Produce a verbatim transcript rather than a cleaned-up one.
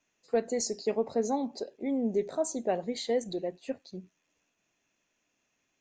Exploiter ce qui représente une des principales richesses de la Turquie.